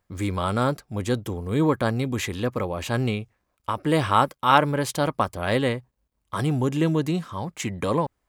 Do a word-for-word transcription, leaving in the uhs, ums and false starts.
विमानांत म्हज्या दोनूय वटांनी बशिल्ल्या प्रवाशांनी आपले हात आर्मरॅस्टार पातळायले आनी मदले मदीं हांव चिड्डलों.